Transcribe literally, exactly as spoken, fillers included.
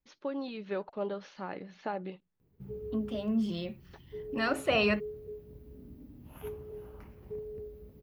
disponível quando eu saio, sabe? Entendi. Não sei, eu